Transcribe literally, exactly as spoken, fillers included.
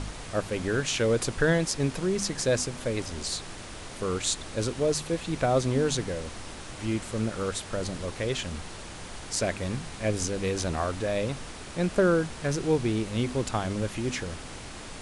Our figures show its appearance in three successive phases. First, as it was fifty thousand years ago, viewed from the Earth's present location. Second, as it is in our day. And third, as it will be in equal time in the future.